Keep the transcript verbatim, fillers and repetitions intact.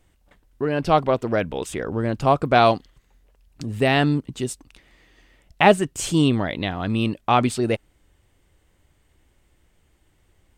we're going to talk about the Red Bulls here. We're going to talk about them just as a team right now. I mean, obviously they